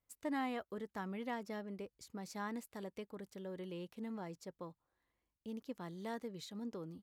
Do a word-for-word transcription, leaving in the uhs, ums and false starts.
പ്രശസ്തനായ ഒരു തമിഴ് രാജാവിൻറെ ശ്മശാനസ്ഥലത്തെക്കുറിച്ചുള്ള ഒരു ലേഖനം വായിച്ചപ്പോ എനിക്ക് വല്ലാതെ വിഷമം തോന്നി.